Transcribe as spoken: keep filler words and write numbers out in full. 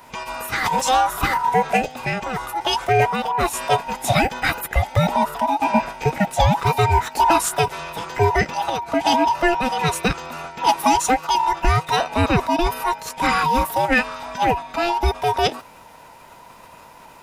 さんじゅうさんぶんめ次となりまして、こちら暑かったんですけれども、心地よい風も吹きまして、結構なお元気となりました。通所券のパーカーからぶら下きた綾瀬はよんかい建てで